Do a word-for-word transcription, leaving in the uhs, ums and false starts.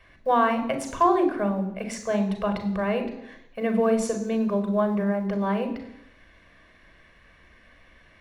"Why, it's Polychrome!" exclaimed Button-Bright, in a voice of mingled wonder and delight.